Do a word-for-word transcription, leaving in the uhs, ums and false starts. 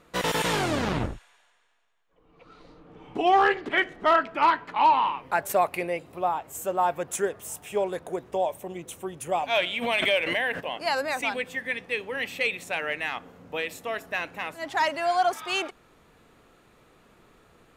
boring pittsburgh dot com. I talk in ink blots, saliva drips, pure liquid thought from each free drop. Oh, you want to go to Marathon? Yeah, the Marathon. See what you're going to do. We're in Shady Side right now, but it starts downtown. I'm going to try to do a little speed.